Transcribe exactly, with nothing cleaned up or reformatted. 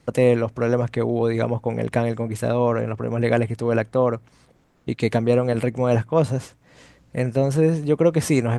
aparte de los problemas que hubo, digamos, con el Kang el Conquistador, en los problemas legales que tuvo el actor y que cambiaron el ritmo de las cosas. Entonces, yo creo que sí, nos